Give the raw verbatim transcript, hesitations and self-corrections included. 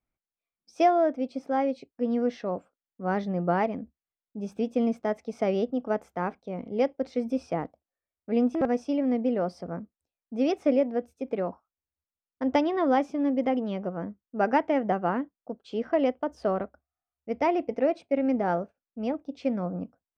Всеволод Вячеславич Гоневышов, важный барин, действительный статский советник в отставке, лет под шестьдесят. Валентина Васильевна Белесова, девица лет двадцати трёх. Антонина Власьевна Бедогнегова, богатая вдова, купчиха лет под сорок. Виталий Петрович Пирамидалов, мелкий чиновник.